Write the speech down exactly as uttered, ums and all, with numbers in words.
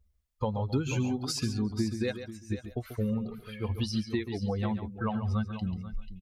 Pendant deux jours, ces eaux désertes et profondes furent visitées au moyen de plans inclinés.